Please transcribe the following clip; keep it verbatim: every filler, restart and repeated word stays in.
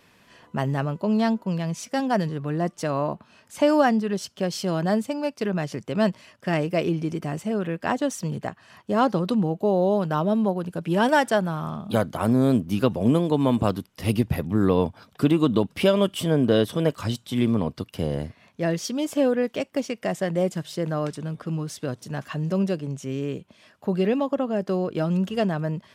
만남은 꽁냥꽁냥 시간 가는 줄 몰랐죠. 새우 안주를 시켜 시원한 생맥주를 마실 때면 그 아이가 일일이 다 새우를 까줬습니다. 야, 너도 먹어. 나만 먹으니까 미안하잖아. 야, 나는 네가 먹는 것만 봐도 되게 배불러. 그리고 너 피아노 치는데 손에 가시 찔리면 어떡해. 열심히 새우를 깨끗이 까서 내 접시에 넣어주는 그 모습이 어찌나 감동적인지 고기를 먹으러 가도 연기가 나면